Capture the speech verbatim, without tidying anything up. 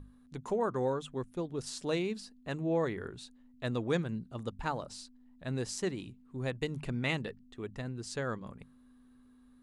The corridors were filled with slaves and warriors, and the women of the palace, and the city who had been commanded to attend the ceremony.